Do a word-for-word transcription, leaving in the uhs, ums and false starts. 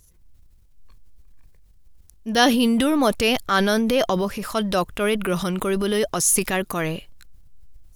The হিন্দুৰ মতে, আনন্দে অৱশেষত ডক্টৰেট গ্ৰহণ কৰিবলৈ অস্বীকাৰ কৰে।